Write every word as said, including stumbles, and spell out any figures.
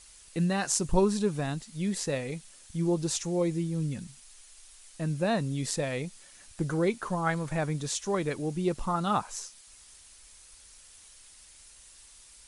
In that supposed event, you say, you will destroy the Union. And then you say, the great crime of having destroyed it will be upon us.